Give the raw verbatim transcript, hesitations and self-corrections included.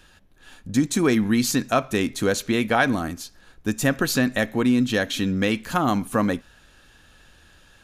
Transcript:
Due to a recent update to S B A guidelines, the ten percent equity injection may come from a